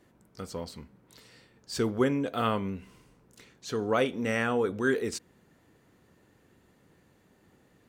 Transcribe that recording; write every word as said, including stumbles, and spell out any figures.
That's awesome. So when, um, so right now we're, it's